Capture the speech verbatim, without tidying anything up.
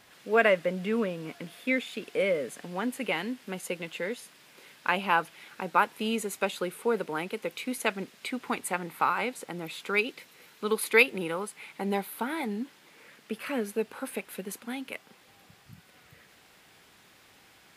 what I've been doing, and here she is. And once again, my signatures. I have, I bought these especially for the blanket. They're two point seven fives, and they're straight, little straight needles, and they're fun because they're perfect for this blanket.